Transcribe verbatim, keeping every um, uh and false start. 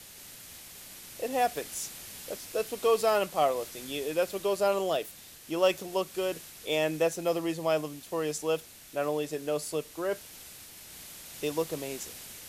It happens. That's that's what goes on in powerlifting. You, that's what goes on in life. You like to look good, and that's another reason why I love Notorious Lift. Not only is it no slip grip, they look amazing.